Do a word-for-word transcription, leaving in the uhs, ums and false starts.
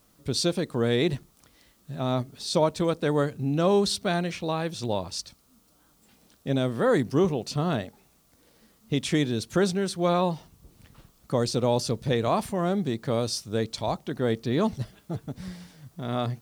Pacific raid uh, saw to it there were no Spanish lives lost. In a very brutal time, he treated his prisoners well. Of course, it also paid off for him because they talked a great deal. uh,